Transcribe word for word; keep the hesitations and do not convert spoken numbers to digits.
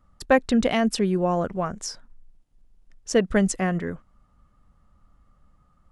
Expect him to answer you all at once," said Prince Andrew.